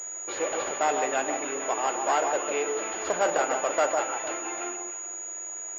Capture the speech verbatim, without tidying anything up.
उसे अस्पताल ले जाने के लिए पहाड़ पार करके शहर जाना पड़ता था।